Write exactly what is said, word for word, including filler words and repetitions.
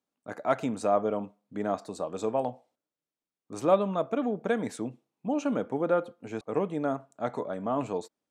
A k akým záverom by nás to zaväzovalo? Vzhľadom na prvú premisu môžeme povedať, že rodina ako aj manželstvo